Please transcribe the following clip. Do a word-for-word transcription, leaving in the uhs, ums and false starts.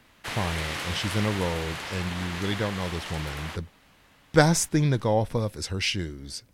client and she's in a robe and you really don't know this woman, the best thing to go off of is her shoes.